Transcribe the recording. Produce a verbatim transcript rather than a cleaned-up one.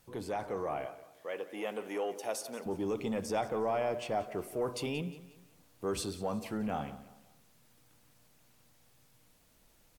Book of Zechariah, right at the end of the Old Testament. We'll be looking at Zechariah chapter fourteen, verses one through nine.